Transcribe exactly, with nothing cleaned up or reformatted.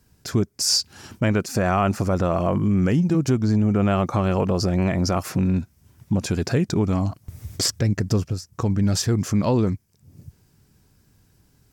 tut mein dat fair einfach weil der Main Dojo gesehen oder in ihrer Karriere oder so eng Sache von Maturität oder ich denke das ist Kombination von allem